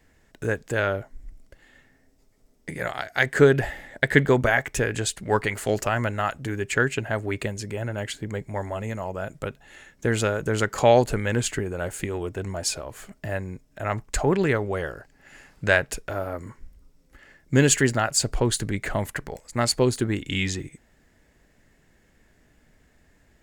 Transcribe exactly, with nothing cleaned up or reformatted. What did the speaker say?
that, uh, you know, I, I could, I could go back to just working full time and not do the church and have weekends again and actually make more money and all that. But there's a, there's a call to ministry that I feel within myself. And, and I'm totally aware that, um, ministry is not supposed to be comfortable. It's not supposed to be easy.